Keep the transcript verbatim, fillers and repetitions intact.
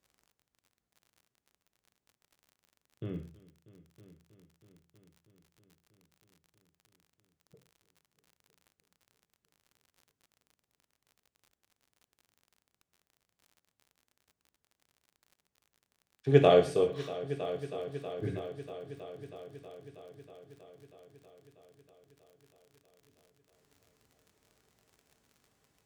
음. 그게 나였어.